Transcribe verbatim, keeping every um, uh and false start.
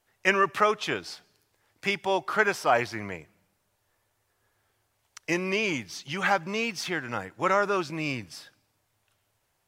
in reproaches, people criticizing me. In needs, you have needs here tonight. What are those needs?